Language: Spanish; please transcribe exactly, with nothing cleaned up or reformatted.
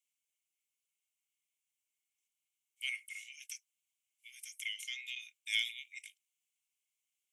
Bueno, pero vos estás, vos estás trabajando de algo y no.